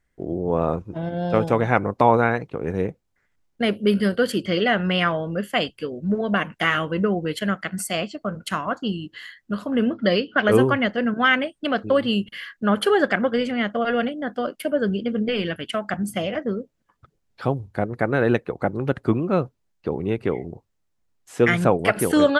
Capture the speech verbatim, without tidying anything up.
Ủ, ờ, cho cho cái Ồ, hàm nó to ra ấy, kiểu như thế. này bình thường tôi chỉ thấy là mèo mới phải kiểu mua bản cào với đồ về cho nó cắn xé, chứ còn chó thì nó không đến mức đấy, hoặc là do Ừ. con nhà tôi nó ngoan ấy, nhưng mà tôi Ừ. thì nó chưa bao giờ cắn một cái gì trong nhà tôi luôn ấy, là tôi chưa bao giờ nghĩ đến vấn đề là phải cho cắn xé các thứ. Không, cắn cắn ở đây là kiểu cắn vật cứng cơ, kiểu như kiểu xương À, sầu các cắn kiểu ấy. xương.